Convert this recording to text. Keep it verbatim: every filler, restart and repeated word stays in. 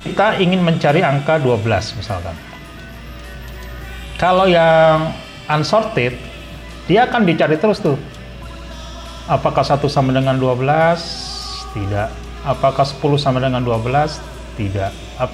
Kita ingin mencari angka dua belas misalkan. Kalau yang unsorted, dia akan dicari terus tuh. Apakah satu sama dengan dua belas? Tidak. Apakah sepuluh sama dengan dua belas? Tidak.